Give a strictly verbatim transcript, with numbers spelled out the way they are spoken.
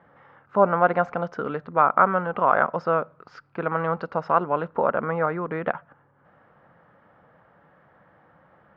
För honom var det ganska naturligt att bara, ja men nu drar jag. Och så skulle man nog inte ta så allvarligt på det, men jag gjorde ju det.